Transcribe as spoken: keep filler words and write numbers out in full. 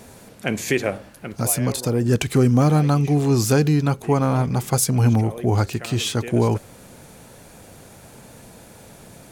Nasema tutarejea tukiwa imara na nguvu zaidi na kuwa na nafasi muhimu kuhakikisha kuwa